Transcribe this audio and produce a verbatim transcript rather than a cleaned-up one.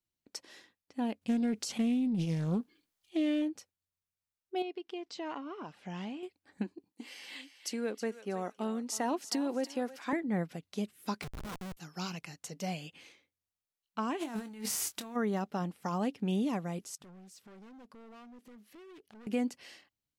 to entertain you and maybe get you off, right? Do it Do with it your with own your self. self. Do it with Do your it with partner, but get fucking off with erotica today. I have a new story up on Frolic Me. I write stories for them that go along with their very elegant